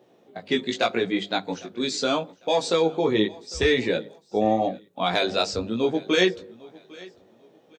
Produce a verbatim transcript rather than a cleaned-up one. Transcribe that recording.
aquilo que está previsto na Constituição possa ocorrer, seja com a realização de um novo pleito,